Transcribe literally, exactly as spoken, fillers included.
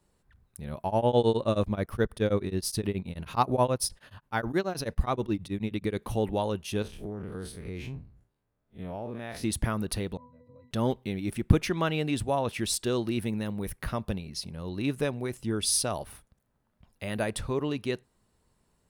You know, all of my crypto is sitting in hot wallets. I realize I probably do need to get a cold wallet just for diversification. You know, all the maxis pound the table. Don't, if you put your money in these wallets, you're still leaving them with companies. You know, leave them with yourself. And I totally get